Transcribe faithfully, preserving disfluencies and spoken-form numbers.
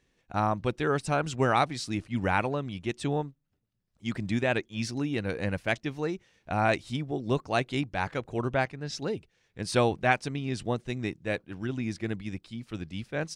Um, but there are times where, obviously, if you rattle him, you get to him, you can do that easily and, and effectively. Uh, he will look like a backup quarterback in this league. And so that, to me, is one thing that, that really is going to be the key for the defense.